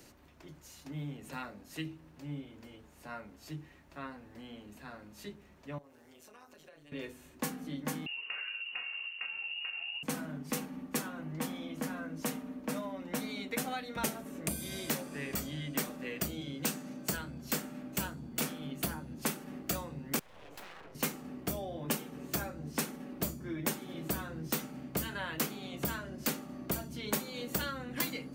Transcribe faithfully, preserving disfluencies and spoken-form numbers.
いちにさんしににさんしさんにさんしよんにその後左手ですいちにさんしさんにさんしよんにで変わります右両手右両手ににさんしさんにさんしよんにごにさんしろくにさんしななにさんしはちにさんはいで